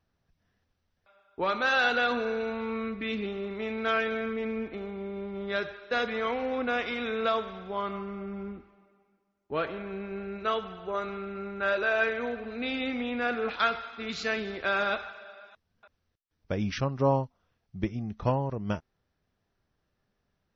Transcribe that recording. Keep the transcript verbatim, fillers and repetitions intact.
وما لهم به من علم إن يتبعون إلا الظن وإن الظن لا يغني من الحق شيئا. و ایشان را به این کار م...